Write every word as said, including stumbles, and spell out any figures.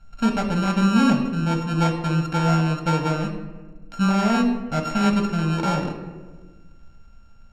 Take up eleven minutes in most of the Western surrounding their way. Tomorrow, I'll try to tell you all.